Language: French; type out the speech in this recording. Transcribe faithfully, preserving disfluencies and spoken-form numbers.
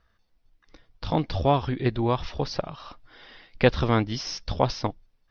trente-trois rue Édouard Frossard, quatre-vingt-dix, trois cents